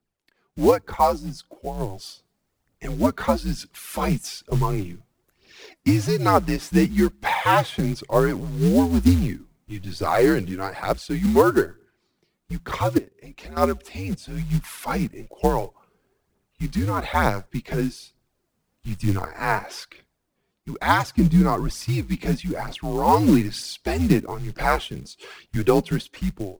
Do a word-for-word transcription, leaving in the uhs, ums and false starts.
What causes quarrels? And what causes fights among you? Is it not this, that your passions are at war within you? You desire and do not have, so you murder. You covet and cannot obtain, so you fight and quarrel. You do not have because you do not ask. You ask and do not receive because you ask wrongly to spend it on your passions. You adulterous people,